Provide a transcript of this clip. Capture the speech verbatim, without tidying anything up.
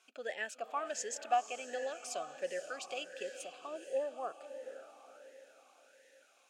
People to ask a pharmacist about getting naloxone for their first aid kits at home or work.